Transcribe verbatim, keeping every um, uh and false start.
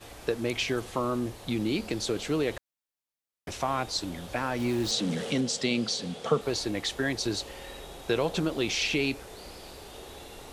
that makes your firm unique. And so it's really a your thoughts and your values and your instincts and purpose and experiences that ultimately shape